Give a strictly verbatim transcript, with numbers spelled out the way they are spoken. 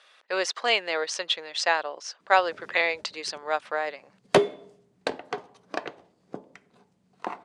It was plain they were cinching their saddles, probably preparing to do some rough riding.